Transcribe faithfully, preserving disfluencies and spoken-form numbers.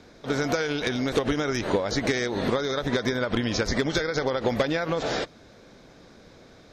Presentar el, el, nuestro primer disco, así que Radiográfica tiene la primicia, así que muchas gracias por acompañarnos.